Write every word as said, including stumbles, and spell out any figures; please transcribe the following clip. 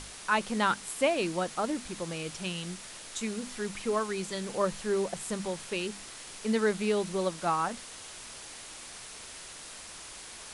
I cannot say what other people may attain to through pure reason or through a simple faith in the revealed will of God.